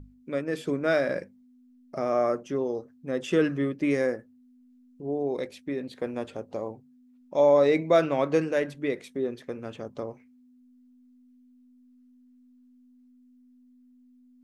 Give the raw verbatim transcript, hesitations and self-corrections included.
मैंने सुना है आ, जो नेचुरल ब्यूटी है वो एक्सपीरियंस करना चाहता हूँ, और एक बार नॉर्दर्न लाइट्स भी एक्सपीरियंस करना चाहता हूँ।